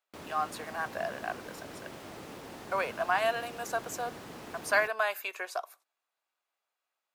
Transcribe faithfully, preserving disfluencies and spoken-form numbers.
Yawns you're gonna have to edit out of this episode. Or wait, am I editing this episode? I'm sorry to my future self.